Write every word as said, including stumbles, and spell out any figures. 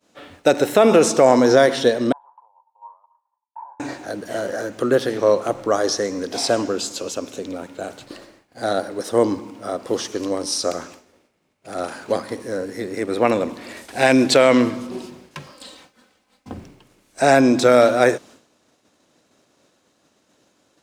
that the thunderstorm is actually a A, a political uprising, the Decembrists or something like that, uh, with whom uh, Pushkin was, uh, uh, well, he, uh, he, he was one of them. And, um, and uh, I,